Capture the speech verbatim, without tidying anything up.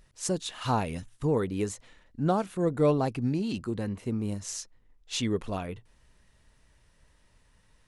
Such high authority is not for a girl like me, good Anthemius, she replied.